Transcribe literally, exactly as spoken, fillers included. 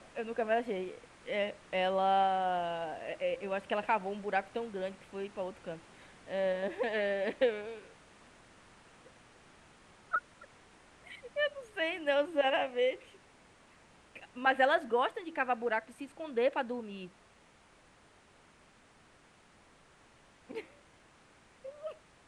Eu nunca mais achei. É, ela... É, eu acho que ela cavou um buraco tão grande que foi pra outro canto. É, é, eu não sei não, sinceramente. Mas elas gostam de cavar buraco e se esconder pra dormir.